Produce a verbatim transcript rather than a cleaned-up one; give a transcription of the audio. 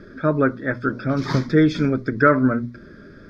public after consultation with the government